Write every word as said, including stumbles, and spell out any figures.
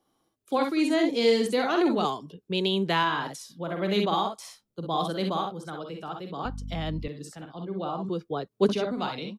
Fourth reason is they're underwhelmed, meaning that whatever they bought, the balls that they bought was not what they thought they bought, and they're just kind of underwhelmed with what, what you're providing.